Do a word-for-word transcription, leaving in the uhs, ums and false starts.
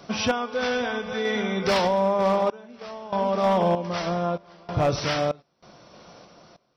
شب دیدار یار آمد پس از